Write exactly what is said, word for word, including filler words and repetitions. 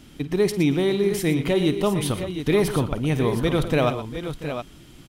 Tres niveles en calle Thompson. Tres compañías de bomberos trabajando.